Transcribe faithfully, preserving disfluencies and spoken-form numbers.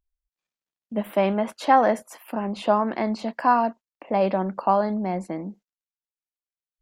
The famous cellists Franchomme and Jacquard played on Collin Mezin.